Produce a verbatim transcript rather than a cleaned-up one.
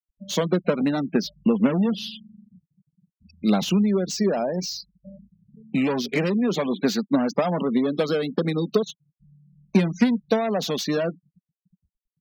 son determinantes los medios, las universidades, los gremios a los que nos estábamos refiriendo hace veinte minutos, y en fin, toda la sociedad